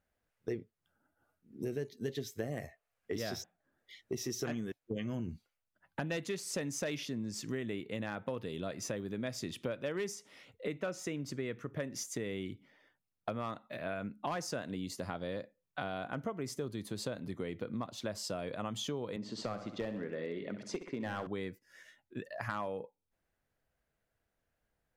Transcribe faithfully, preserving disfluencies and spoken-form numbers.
they they're, they're just there. It's yeah. just this is something and, that's going on. And they're just sensations really in our body, like you say, with the message. But there is, it does seem to be a propensity among, um, I certainly used to have it, uh, and probably still do to a certain degree, but much less so. And I'm sure in society generally, and particularly now with how